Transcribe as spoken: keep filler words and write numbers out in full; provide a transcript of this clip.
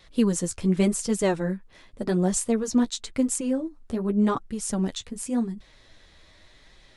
He was as convinced as ever that unless there was much to conceal, there would not be so much concealment.